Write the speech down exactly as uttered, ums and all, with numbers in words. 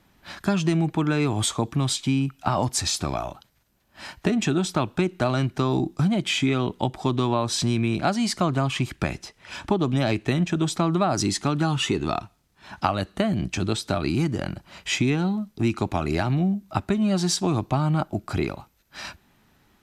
Každému podľa jeho schopností a odcestoval. Ten, čo dostal päť talentov, hneď šiel, obchodoval s nimi a získal ďalších päť. Podobne aj ten, čo dostal dva, získal ďalšie dva. Ale ten, čo dostal jeden, šiel, vykopal jamu a peniaze svojho pána ukryl.